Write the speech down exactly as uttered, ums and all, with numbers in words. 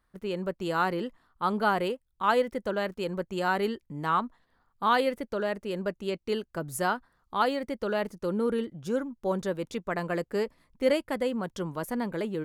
ஆயிரத்தி எண்பத்தி ஆறில் அங்காரே, ஆயிரத்தி தொள்ளாயிரத்தி எண்பத்தி ஆறில் நாம், ஆயிரத்தி தொள்ளாயிரத்தி எண்பத்தி எட்டில் கப்ஸா, ஆயிரத்தி தொள்ளாயிரத்தி தொண்ணூறில் ஜுர்ம் போன்ற வெற்றிப் படங்களுக்கு திரைக்கதை மற்றும் வசனங்களை எழுதினார்.